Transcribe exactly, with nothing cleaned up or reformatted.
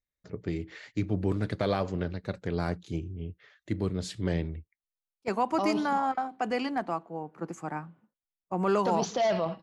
άνθρωποι ή που μπορούν να καταλάβουν ένα καρτελάκι τι μπορεί να σημαίνει. Και εγώ από Όχι. την uh, Παντελή να το ακούω πρώτη φορά. Ομολογώ. Το πιστεύω.